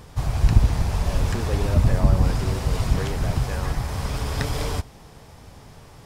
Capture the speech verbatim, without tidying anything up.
As soon as I get up there, all I want to do is bring it back down.